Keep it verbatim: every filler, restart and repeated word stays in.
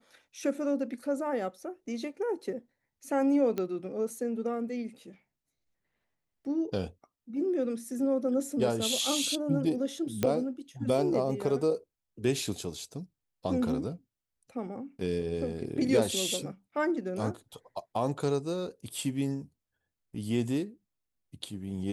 Şoför orada bir kaza yapsa diyecekler ki sen niye orada durdun? Orası senin durağın değil ki. Bu Evet. bilmiyorum sizin orada nasıl Ya mesela bu Ankara'nın şimdi ulaşım ben sorunu bir ben çözülmedi ya. Ankara'da beş yıl çalıştım. Hı hı. Ankara'da. Tamam. Çok iyi. Ee, ya Biliyorsun o şi- zaman. Hangi dönem? Ank- Ankara'da iki bin yedi